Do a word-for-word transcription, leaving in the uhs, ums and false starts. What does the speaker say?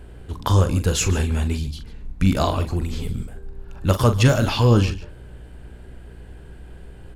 القائد سليماني بأعينهم. لقد جاء الحاج